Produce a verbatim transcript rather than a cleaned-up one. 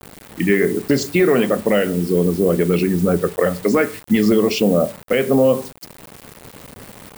или тестирование, как правильно называть, я даже не знаю, как правильно сказать, не завершено. Поэтому